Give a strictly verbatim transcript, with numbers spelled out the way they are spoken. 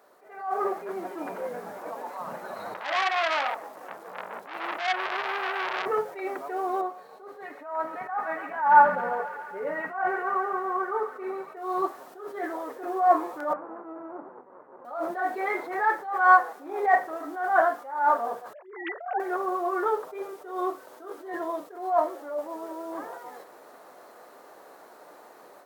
Donna che ce la trova, il tornano al cavo, l'ho vinto, tu se lo trovo.